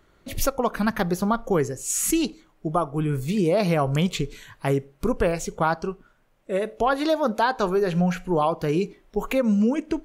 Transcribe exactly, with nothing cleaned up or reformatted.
A gente precisa colocar na cabeça uma coisa. Se o bagulho vier realmente aí pro P S quatro, é, pode levantar talvez as mãos pro alto aí, porque muito